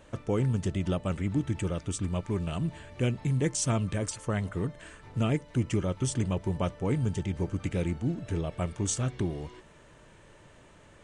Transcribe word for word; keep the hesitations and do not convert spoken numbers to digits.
poin menjadi delapan ribu tujuh ratus lima puluh enam dan indeks saham DAX Frankfurt naik tujuh ratus lima puluh empat poin menjadi dua puluh tiga ribu delapan puluh satu.